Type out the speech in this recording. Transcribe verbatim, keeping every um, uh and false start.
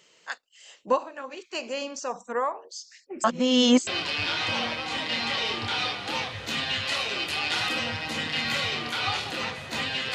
¿Vos no viste Games of Thrones? Sí,